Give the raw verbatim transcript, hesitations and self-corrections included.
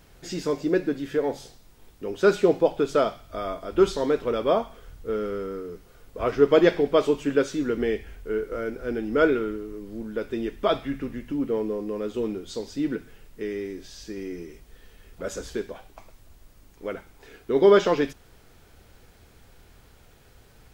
six centimètres de différence. Donc ça, si on porte ça à, à deux cents mètres là-bas, euh, bah, je ne veux pas dire qu'on passe au-dessus de la cible, mais euh, un, un animal, euh, vous ne l'atteignez pas du tout, du tout dans, dans, dans la zone sensible, et c'est, bah, ça ne se fait pas. Voilà. Donc on va changer de